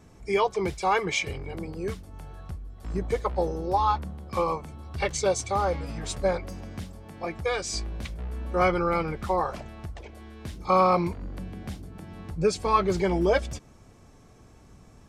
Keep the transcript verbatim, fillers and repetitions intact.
the ultimate time machine. I mean, you you pick up a lot of excess time that you're spent like this driving around in a car. Um, this fog is going to lift.